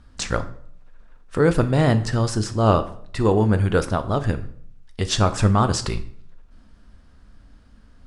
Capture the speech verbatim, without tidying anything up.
True. For if a man tells his love to a woman who does not love him, it shocks her modesty.